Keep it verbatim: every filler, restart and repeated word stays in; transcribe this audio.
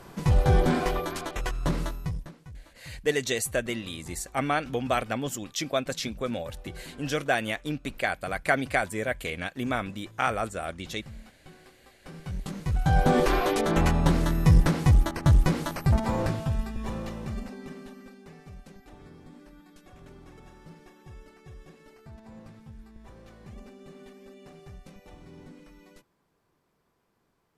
Delle gesta dell'ISIS. Amman bombarda Mosul, cinquantacinque morti. In Giordania impiccata la kamikaze irachena, l'imam di Al-Azhar dice